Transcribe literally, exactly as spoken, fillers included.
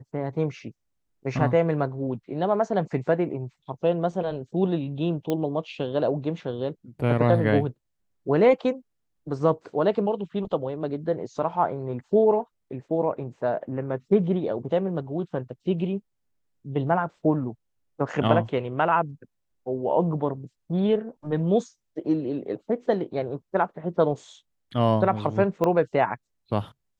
بس هي هتمشي، مش اه. هتعمل مجهود. انما مثلا في البادل انت حرفيا مثلا طول الجيم، طول ما الماتش شغال او الجيم شغال انت انت رايح بتعمل جاي. جهد. ولكن بالظبط، ولكن برضه في نقطه مهمه جدا الصراحه، ان الكوره الكوره انت لما بتجري او بتعمل مجهود فانت بتجري بالملعب كله. واخد اه. بالك؟ يعني الملعب هو اكبر بكتير من نص ال- ال- الحته اللي يعني انت بتلعب في حته نص، اه بتلعب حرفيا مظبوط. في ربع بتاعك. صح.